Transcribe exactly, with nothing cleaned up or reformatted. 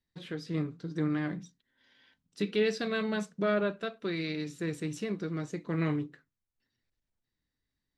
ochocientos de una vez. Si quieres una más barata, pues de seiscientos, más económica.